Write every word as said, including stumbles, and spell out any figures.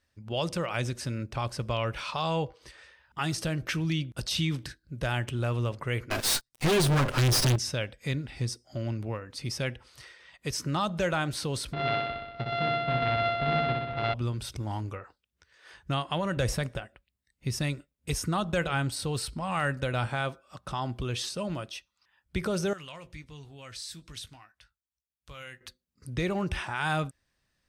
Walter Isaacson talks about how Einstein truly achieved that level of greatness. Here's what Einstein said in his own words. He said, "It's not that I'm so smart, problems longer." Now, I want to dissect that. He's saying, it's not that I'm so smart that I have accomplished so much, because there are a lot of people who are super smart, but they don't have